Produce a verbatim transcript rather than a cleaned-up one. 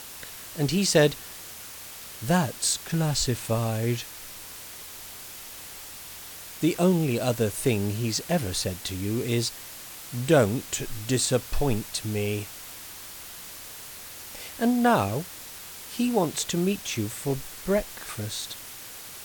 And he said, "That's classified." The only other thing he's ever said to you is, "Don't disappoint me." And now he wants to meet you for breakfast.